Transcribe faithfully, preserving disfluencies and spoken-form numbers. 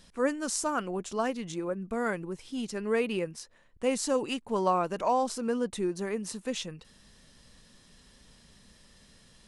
For in the sun which lighted you and burned with heat and radiance, they so equal are that all similitudes are insufficient.